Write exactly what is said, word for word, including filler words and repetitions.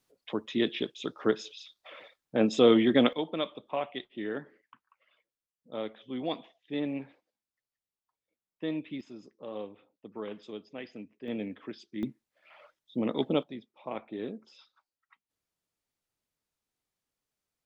tortilla chips or crisps. And so you're going to open up the pocket here because uh, we want thin, thin pieces of the bread so it's nice and thin and crispy. So I'm going to open up these pockets.